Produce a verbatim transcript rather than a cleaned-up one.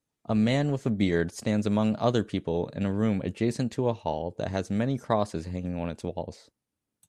A man with a beard stands among other people in a room adjacent to a hall that has many crosses hanging on its walls.